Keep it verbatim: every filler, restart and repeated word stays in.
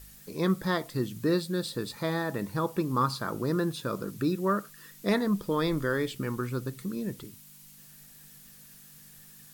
The impact his business has had in helping Maasai women sell their beadwork and employing various members of the community.